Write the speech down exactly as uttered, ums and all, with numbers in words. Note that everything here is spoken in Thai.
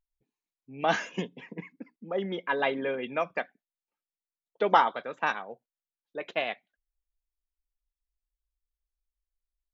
ไม่ ไม่มีอะไรเลยนอกจาก เจ้าบ่าวกับเจ้าสาว และแขก